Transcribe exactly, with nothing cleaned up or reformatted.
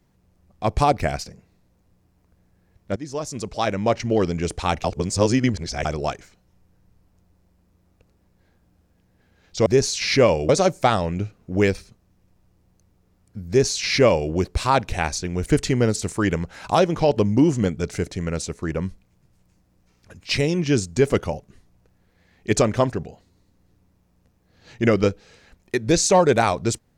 of podcasting. Now, these lessons apply to much more than just podcasting, even side of life. So this show, as I've found with this show, with podcasting, with fifteen minutes to Freedom, I'll even call it the movement that fifteen minutes to Freedom, change is difficult. It's uncomfortable. You know, the it, this started out, this